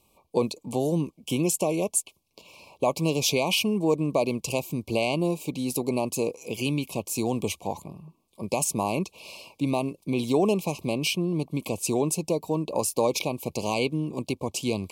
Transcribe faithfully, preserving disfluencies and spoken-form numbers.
Und worum ging es da jetzt? Laut den Recherchen wurden bei dem Treffen Pläne für die sogenannte Remigration besprochen. Und das meint, wie man millionenfach Menschen mit Migrationshintergrund aus Deutschland vertreiben und deportieren